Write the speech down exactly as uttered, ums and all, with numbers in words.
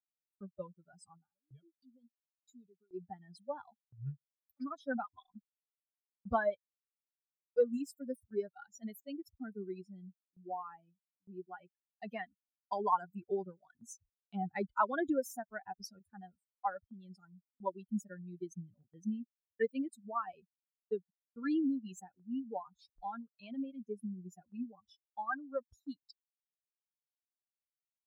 for both of us on that. Yep. Even to a degree, Ben as well. Mm-hmm. I'm not sure about Mom, but at least for the three of us, and I think it's part of the reason why we like, again, a lot of the older ones. And I, I want to do a separate episode, kind of our opinions on what we consider new Disney and old Disney. But I think it's why the three movies that we watched on, animated Disney movies that we watched on repeat,